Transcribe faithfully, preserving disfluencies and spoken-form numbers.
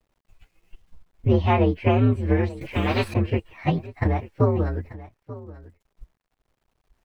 They had a transverse metacentric height of at full load.